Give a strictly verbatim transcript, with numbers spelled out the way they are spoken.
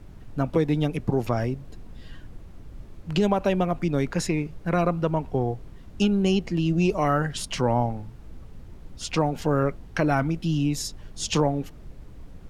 ng pwede niyang i-provide. Ginawa tayong mga Pinoy kasi nararamdaman ko, innately we are strong. Strong for calamities, strong